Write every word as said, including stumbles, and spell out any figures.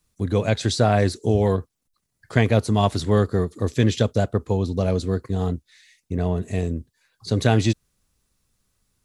would go exercise or crank out some office work or, or finished up that proposal that I was working on, you know, and, and sometimes you